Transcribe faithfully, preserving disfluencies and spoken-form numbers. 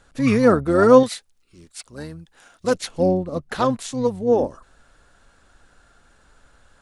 "See here, girls," he exclaimed, "let's hold a council of war."